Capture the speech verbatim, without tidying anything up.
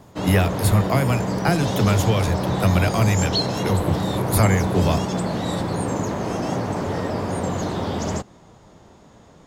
Ja se on aivan älyttömän suosittu tämmönen anime, joku sarjakuva.